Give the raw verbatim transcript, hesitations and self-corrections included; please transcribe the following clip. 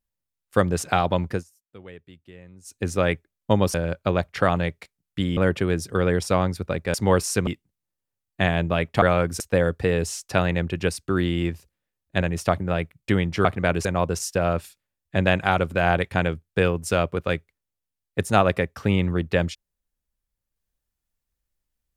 from this album, because the way it begins is like almost an electronic beat similar to his earlier songs, with like a more similar and like drugs therapist telling him to just breathe, and then he's talking like doing talking about his and all this stuff, and then out of that it kind of builds up with like, it's not like a clean redemption.